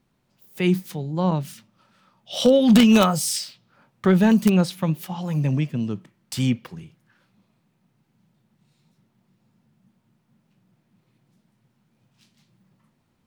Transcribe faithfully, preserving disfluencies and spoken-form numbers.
faithful love, holding us, preventing us from falling, then we can look deeply.